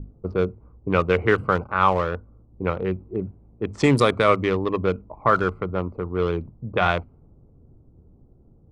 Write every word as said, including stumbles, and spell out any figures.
with it, you know, they're here for an hour, you know, it, it, it seems like that would be a little bit harder for them to really dive